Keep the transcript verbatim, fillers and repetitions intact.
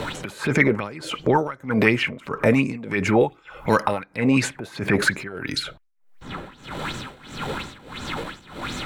specific advice or recommendations for any individual or on any specific securities.